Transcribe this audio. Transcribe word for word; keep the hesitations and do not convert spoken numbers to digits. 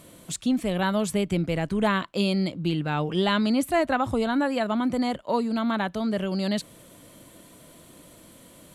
quince grados de temperatura en Bilbao. La ministra de Trabajo, Yolanda Díaz, va a mantener hoy una maratón de reuniones